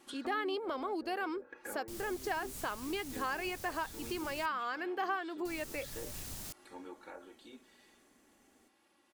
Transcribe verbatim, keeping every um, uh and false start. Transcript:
इदानीं मम उदरं सत्रं च सम्यक् धारयतः इति मया आनन्दः अनुभूयते।